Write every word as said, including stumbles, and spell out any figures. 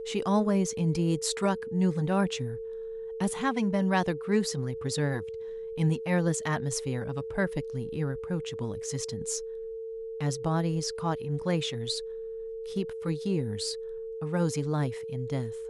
She always indeed struck Newland Archer as having been rather gruesomely preserved in the airless atmosphere of a perfectly irreproachable existence, as bodies caught in glaciers keep for years a rosy life in death.